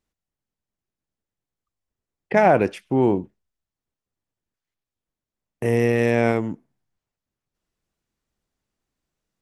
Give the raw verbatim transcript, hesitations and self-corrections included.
Cara, tipo, é...